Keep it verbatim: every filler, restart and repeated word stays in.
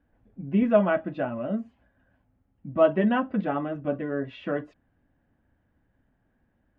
These are my pajamas, but they're not pajamas, but they're shirts.